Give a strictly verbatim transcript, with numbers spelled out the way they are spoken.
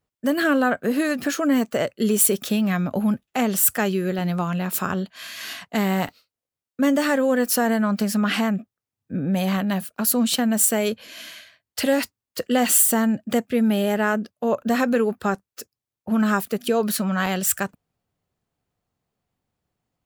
Den handlar, huvudpersonen heter Lizzie Kingham och hon älskar julen i vanliga fall. Eh, men det här året så är det någonting som har hänt med henne. Alltså hon känner sig trött, ledsen, deprimerad och det här beror på att hon har haft ett jobb som hon har älskat